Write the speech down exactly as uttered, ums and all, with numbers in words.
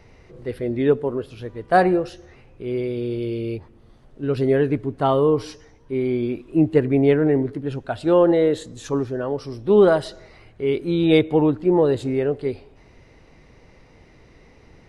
defendido por nuestros secretarios. Eh, los señores diputados eh, intervinieron en múltiples ocasiones, solucionamos sus dudas eh, y eh, por último decidieron que